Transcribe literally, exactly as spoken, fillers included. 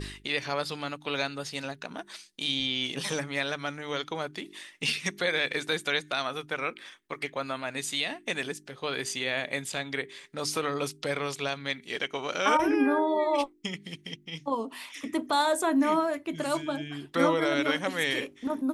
y dejaba su mano colgando así en la cama y le lamía la mano igual como a ti. Y- pero esta historia estaba más de terror porque cuando amanecía en el espejo decía en sangre, no solo los perros lamen y era como, ¡ay! ¡Ay, no! ¿Qué te pasa? No, qué trauma. Sí, pero No, bueno, a pero ver, no, es déjame. que no, no